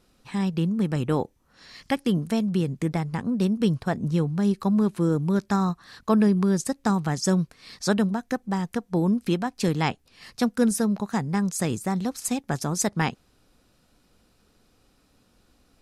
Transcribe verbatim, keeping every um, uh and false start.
hai đến mười bảy độ. Các tỉnh ven biển từ Đà Nẵng đến Bình Thuận nhiều mây, có mưa vừa mưa to, có nơi mưa rất to và dông. Gió Đông Bắc cấp ba, cấp bốn, phía Bắc trời lạnh. Trong cơn dông có khả năng xảy ra lốc sét và gió giật mạnh.